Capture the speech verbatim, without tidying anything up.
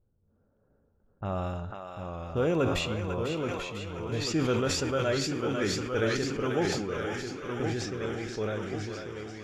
A to je lepší, to je lepší, než si vedle sebe najít oběť, které tě provokuje, protože si neumí poradit.